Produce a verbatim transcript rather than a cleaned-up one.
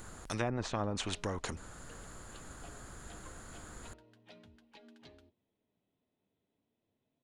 And then the silence was broken.